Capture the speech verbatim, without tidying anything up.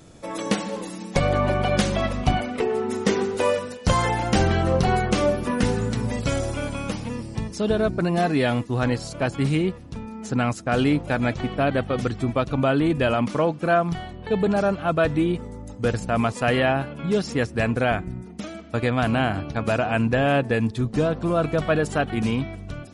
Saudara pendengar yang Tuhan Yesus kasihi, senang sekali karena kita dapat berjumpa kembali dalam program Kebenaran Abadi bersama saya, Yosias Dandra. Bagaimana kabar Anda dan juga keluarga pada saat ini?